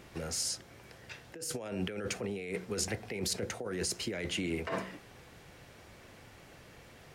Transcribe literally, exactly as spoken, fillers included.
This one, donor twenty-eight, was nicknamed Notorious P I G.